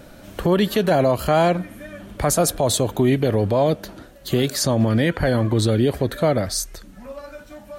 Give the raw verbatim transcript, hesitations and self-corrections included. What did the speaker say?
طوری که در آخر پس از پاسخگویی به ربات که یک سامانه پیامگذاری خودکار است